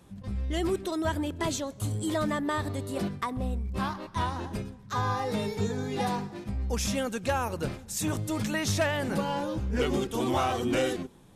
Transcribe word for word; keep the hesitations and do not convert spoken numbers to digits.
Le mouton noir n'est pas gentil, il en a marre de dire Amen. Ah ah, Alléluia. Au chien de garde, sur toutes les chaînes. Wow. Le mouton noir ne